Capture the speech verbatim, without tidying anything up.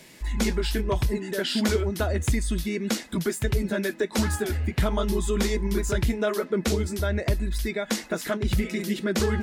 Ihr bestimmt noch in der Schule und da erzählst du jedem, du bist im Internet der Coolste. Wie kann man nur so leben mit seinen Kinder-Rap-Impulsen? Deine Adlibs, Digga, das kann ich wirklich nicht mehr dulden.